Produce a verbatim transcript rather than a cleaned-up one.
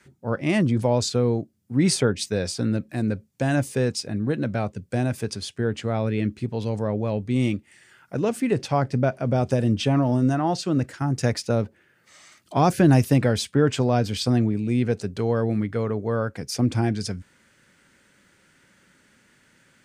or and you've also researched this and the and the benefits and written about the benefits of spirituality and people's overall well-being. I'd love for you to talk about, about that in general, and then also in the context of, often I think our spiritual lives are something we leave at the door when we go to work. It's, sometimes it's a